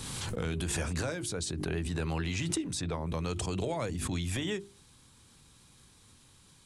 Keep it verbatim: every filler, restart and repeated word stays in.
euh, de faire grève, ça c'est évidemment légitime, c'est dans, dans notre droit, il faut y veiller.